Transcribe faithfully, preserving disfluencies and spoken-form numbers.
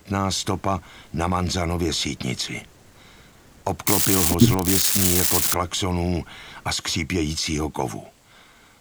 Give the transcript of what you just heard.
Zpětná stopa na Manzanově sítnici. Obklopil ho zlověstný jepot klaxonů a skřípějícího kovu.